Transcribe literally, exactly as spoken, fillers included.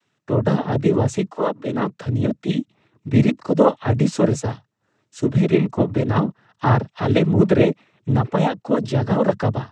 ᱴᱚᱴᱷᱟ ᱟᱹᱫᱤᱵᱟᱹᱥᱤ ᱠᱚᱣᱟᱜ ᱵᱮᱱᱟᱣ ᱛᱷᱟᱹᱱᱤᱭᱚ ᱛᱤ ᱵᱤᱨᱤᱫ ᱠᱚᱫᱚ ᱟᱹᱰᱤ ᱥᱚᱨᱮᱥᱟ᱾ ᱥᱩᱵᱷᱮᱨᱤᱱ ᱠᱚ ᱵᱮᱱᱟᱣ ᱟᱨ ᱟᱞᱮ ᱢᱩᱫᱽᱨᱮ ᱱᱟᱯᱟᱭᱟᱜ ᱠᱚ ᱡᱟᱜᱟᱣ ᱨᱟᱠᱟᱵᱟ᱾